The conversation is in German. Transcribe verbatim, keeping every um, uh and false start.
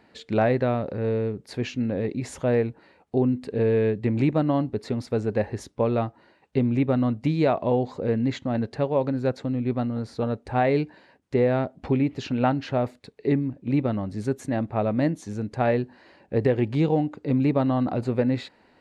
leider äh, zwischen äh, Israel und äh, dem Libanon beziehungsweise der Hisbollah im Libanon, die ja auch äh, nicht nur eine Terrororganisation im Libanon ist, sondern Teil der politischen Landschaft im Libanon. Sie sitzen ja im Parlament, sie sind Teil äh, der Regierung im Libanon. Also wenn ich